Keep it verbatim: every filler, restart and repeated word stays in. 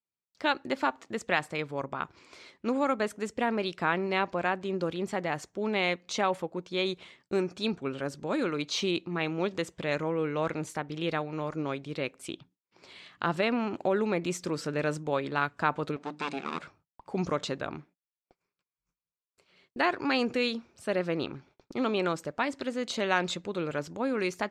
Că, de fapt, despre asta e vorba. Nu vorbesc despre americani neapărat din dorința de a spune ce au făcut ei în timpul războiului, ci mai mult despre rolul lor în stabilirea unor noi direcții. Avem o lume distrusă de război la capătul puterilor. Cum procedăm? Dar mai întâi să revenim. În o mie nouă sute paisprezece, la începutul războiului,